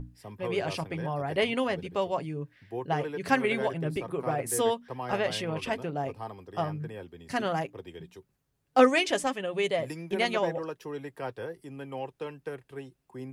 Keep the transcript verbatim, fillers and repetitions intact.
maybe a shopping mall, right? Then you know when people walk, you like you can't really walk in a big group, right? So after that, she will try to like um, kind of like arrange herself in a way that in the end you're